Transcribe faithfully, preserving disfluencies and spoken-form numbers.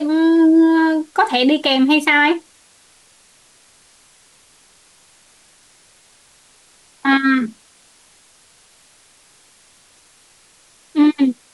ừm, có thể đi kèm hay sao anh? À, ừ.